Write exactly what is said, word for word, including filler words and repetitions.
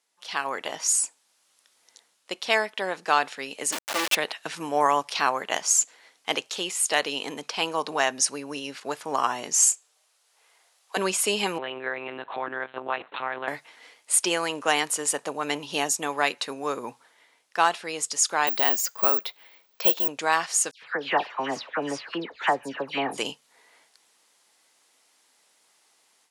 Cowardice. The character of Godfrey is a portrait of moral cowardice, and a case study in the tangled webs we weave with lies. When we see him lingering in the corner of the white parlor, stealing glances at the woman he has no right to woo, Godfrey is described as, quote, taking draughts of forgetfulness from the sweet presence of Nancy.